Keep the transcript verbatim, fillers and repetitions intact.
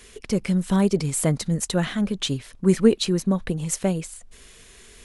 Victor confided his sentiments to a handkerchief with which he was mopping his face.